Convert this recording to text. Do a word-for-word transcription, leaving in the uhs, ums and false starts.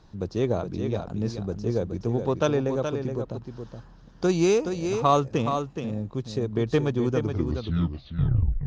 बचेगा भी, आने से बचेगा भी, तो वो पोता ले लेगा, पोती पोता। तो ये तो ये हालतें कुछ बेटे मौजूद है।